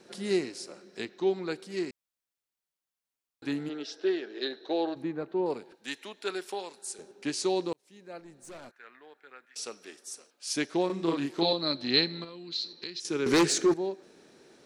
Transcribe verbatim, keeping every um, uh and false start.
Chiesa e con la Chiesa, dei ministeri e il coordinatore di tutte le forze che sono finalizzate all'opera di salvezza. Secondo l'icona di Emmaus, essere vescovo